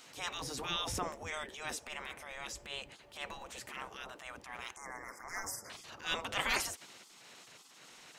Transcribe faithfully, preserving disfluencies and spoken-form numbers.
cables as well, some weird U S B to micro U S B cable, which is kind of odd that they would throw that in and everything else. Um, but the device is